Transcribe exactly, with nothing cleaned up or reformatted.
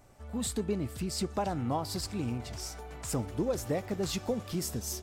Custo-benefício para nossos clientes. São duas décadas de conquistas.